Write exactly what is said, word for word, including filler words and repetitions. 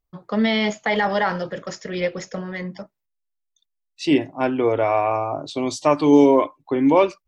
Come stai lavorando per costruire questo momento? Sì, allora, sono stato coinvolto